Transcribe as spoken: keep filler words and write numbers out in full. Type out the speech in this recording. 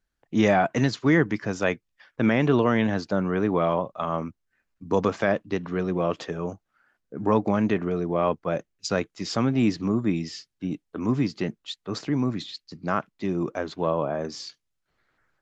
Yeah, and it's weird because like The Mandalorian has done really well. Um, Boba Fett did really well too. Rogue One did really well, but it's like the- some of these movies, the the movies didn't, those three movies just did not do as well as